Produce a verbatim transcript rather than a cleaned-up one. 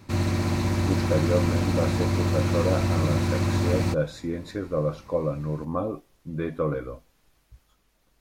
Posteriorment va ser professora en la secció de ciències de l'Escola Normal de Toledo.